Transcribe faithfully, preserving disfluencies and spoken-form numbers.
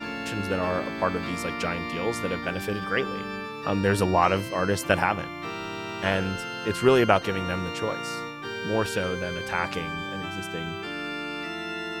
that are a part of these like giant deals that have benefited greatly. Um, there's a lot of artists that haven't. And it's really about giving them the choice, more so than attacking an existing